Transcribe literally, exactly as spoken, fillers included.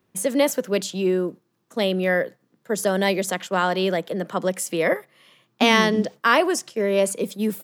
aggressiveness with which you claim your persona, your sexuality, like in the public sphere. Mm-hmm. And I was curious if you